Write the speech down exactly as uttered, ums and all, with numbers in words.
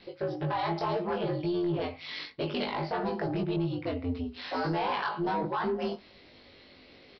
Breakfast बनाया, चाहे वो हेल्दी ही है, लेकिन ऐसा मैं कभी भी नहीं करती थी। मैं अपना वन वीक